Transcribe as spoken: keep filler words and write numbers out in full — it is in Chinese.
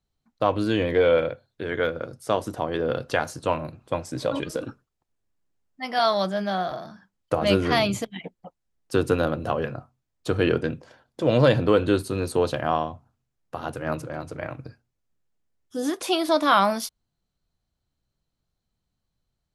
倒不是有一个有一个肇事逃逸的驾驶撞撞死小学生，那个我真的对啊，这是每看一次每这真的蛮讨厌的，就会有点，就网络上有很多人就是真的说想要把他怎么样怎么样怎么样的。只是听说他好像是